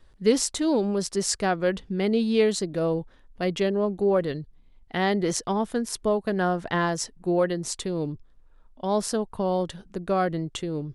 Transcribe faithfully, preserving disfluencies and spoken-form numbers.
This tomb was discovered many years ago by General Gordon and is often spoken of as Gordon's Tomb, also called the Garden Tomb.